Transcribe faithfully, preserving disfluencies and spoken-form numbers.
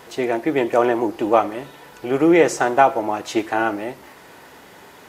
အခြေခံပြုပြင်ပြောင်းလဲမှုတူရမယ်လူတို့ရဲ့စံတပေါ်မှာအခြေခံရမယ်